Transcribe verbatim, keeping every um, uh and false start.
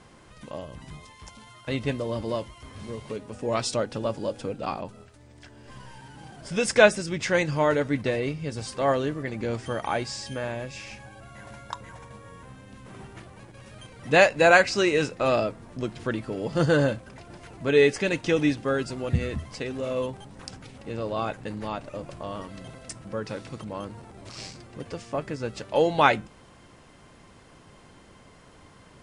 Um, I need him to level up real quick before I start to level up to a dial. So this guy says we train hard every day. He has a Starly. We're gonna go for Ice Smash. That that actually is uh looked pretty cool. But it's gonna kill these birds in one hit. Taillow is a lot and lot of um bird type Pokemon. What the fuck is that? Oh my